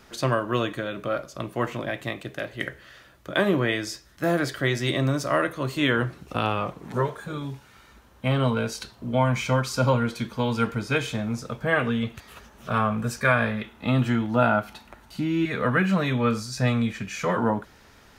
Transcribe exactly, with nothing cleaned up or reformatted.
Some are really good, but unfortunately I can't get that here. But anyways, that is crazy. And in this article here, uh, Roku analyst warns short sellers to close their positions. Apparently, um, this guy, Andrew Left, he originally was saying you should short Roku.